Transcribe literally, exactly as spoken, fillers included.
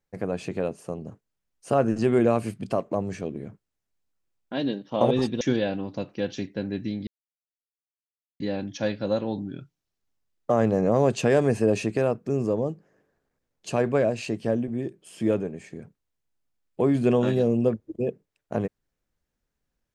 Ne kadar şeker atsan da. Sadece böyle hafif bir tatlanmış oluyor. Aynen, Ama kahvede biraz yani o tat gerçekten dediğin gibi, yani çay kadar olmuyor. aynen ama çaya mesela şeker attığın zaman çay bayağı şekerli bir suya dönüşüyor. O yüzden onun Aynen. yanında bir de hani